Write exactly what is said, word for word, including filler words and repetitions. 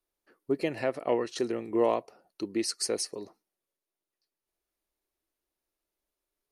We can have our children grow up to be successful.